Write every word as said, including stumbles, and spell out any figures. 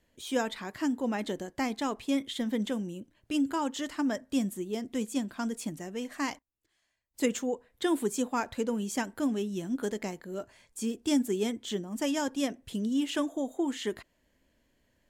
需要查看购买者的带照片身份证明，并告知他们电子烟对健康的潜在危害。最初，政府计划推动一项更为严格的改革，即电子烟只能在药店凭医生或护士